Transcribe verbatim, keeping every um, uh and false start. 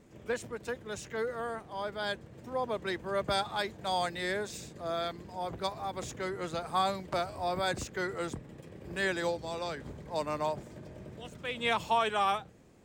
This particular scooter I've had probably for about eight, nine years. Um, I've got other scooters at home, but I've had scooters nearly all my life, on and off. What's been your highlight